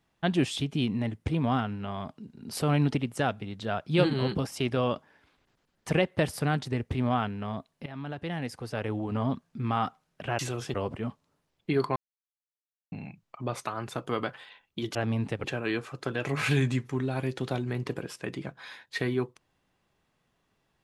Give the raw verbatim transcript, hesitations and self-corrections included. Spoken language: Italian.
Oggi usciti nel primo anno sono inutilizzabili già. Io ho Mm, possiedo tre personaggi del primo anno e a malapena ne scusare uno, ma ci raramente sono, sì. proprio. Io con mm, abbastanza, poi vabbè, io Raramente proprio. c'era, io ho fatto l'errore di pullare totalmente per estetica. Cioè io